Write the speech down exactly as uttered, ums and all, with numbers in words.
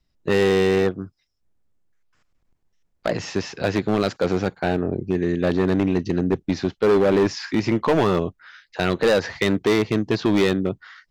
Eh, pues es así como las casas acá, ¿no? Que le- la llenan y le llenan de pisos, pero igual es, es incómodo. O sea, no creas, gente, gente subiendo.